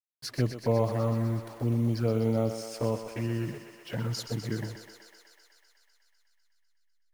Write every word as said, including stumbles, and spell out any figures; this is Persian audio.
که با هم پول میذارین از صافی جنس میگیرین.